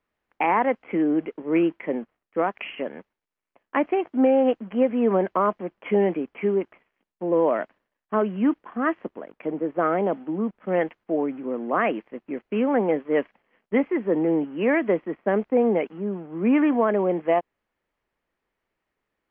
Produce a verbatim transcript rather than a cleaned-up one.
attitude reconstruction, I think may give you an opportunity to explore how you possibly can design a blueprint for your life. If you're feeling as if this is a new year, this is something that you really want to invest